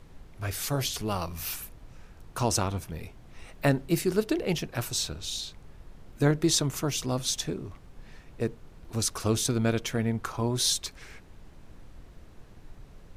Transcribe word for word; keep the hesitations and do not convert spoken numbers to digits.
my first love calls out of me. And if you lived in ancient Ephesus, there'd be some first loves too. It was close to the Mediterranean coast.